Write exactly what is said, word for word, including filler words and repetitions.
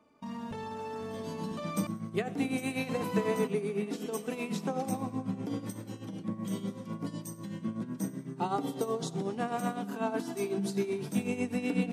Γιατί δεν θέλεις τον Χριστό, αυτός μονάχα στην ψυχή δίνει